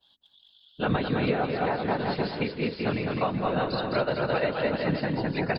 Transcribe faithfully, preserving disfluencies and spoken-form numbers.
La majoria dels casos necessiten són incòmodes, però desapareixen sense complicacions.